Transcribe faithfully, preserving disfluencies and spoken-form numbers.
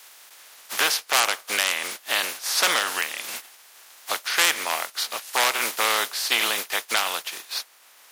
This product name and Simmering are trademarks of Freudenberg Sealing Technologies.